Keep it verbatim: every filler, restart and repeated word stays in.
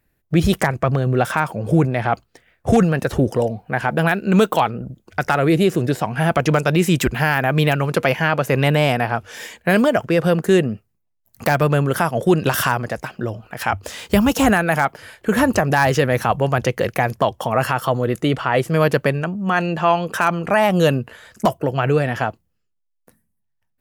วิธีการประเมินมูลค่าของหุ้นนะครับหุ้นมันจะถูกลงนะครับดังนั้นเมื่อก่อนอัตราดอกเบี้ยที่ ศูนย์จุดสองห้า ปัจจุบันตอนที่ สี่จุดห้า นะมีแนวโน้มจะไป ห้าเปอร์เซ็นต์ แน่ๆนะครับดังนั้นเมื่อดอกเบี้ยเพิ่มขึ้นการประเมินมูลค่าของหุ้นราคามันจะต่ำลงนะครับยังไม่แค่นั้นนะครับทุกท่านจำได้ใช่ไหมครับว่ามันจะเกิดการตกของราคา commodity price ไม่ว่าจะเป็นน้ำมันทองคำแร่เงินตกลงมาด้วยนะครับ